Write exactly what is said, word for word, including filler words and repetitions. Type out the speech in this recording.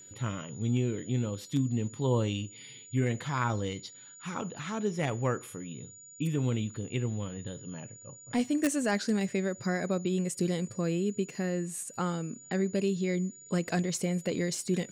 time when you're, you know, student employee, you're in college. How how does that work for you? Either one of you can, either one, it doesn't matter. Go. I think this is actually my favorite part about being a student employee because um, everybody here like understands that you're a student